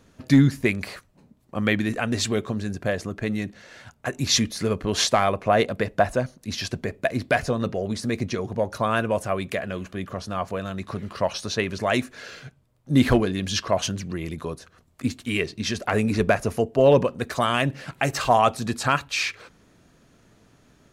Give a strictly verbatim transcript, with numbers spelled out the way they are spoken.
do think, and maybe this, and this is where it comes into personal opinion, he suits Liverpool's style of play a bit better. He's just a bit better. He's better on the ball. We used to make a joke about Klein, about how he'd get a nosebleed crossing halfway line. He couldn't cross to save his life. Nico Williams' crossing's really good. He, he is. He's just, I think he's a better footballer, but the Klein, it's hard to detach